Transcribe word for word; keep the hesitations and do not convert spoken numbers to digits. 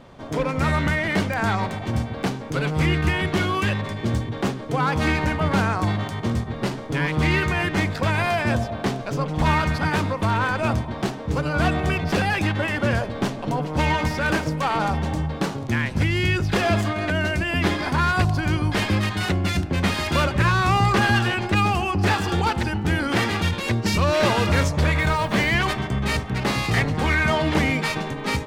Put another man down, but if he can't do it, why keep him around? Now he may be classed as a part-time provider, but let me tell you, baby, I'm a full satisfier. Now he's just learning how to, but I already know just what to do. So just take it off him and put it on me.